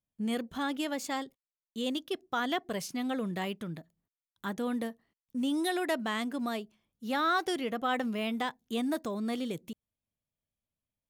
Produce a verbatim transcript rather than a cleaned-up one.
നിർഭാഗ്യവശാൽ, എനിക്ക് പല പ്രശ്നങ്ങൾ ഉണ്ടായിട്ടുണ്ട്, അതോണ്ട് നിങ്ങളുടെ ബാങ്കുമായി യാതൊരു ഇടപാടും വേണ്ട എന്ന തോന്നലിലെത്തി.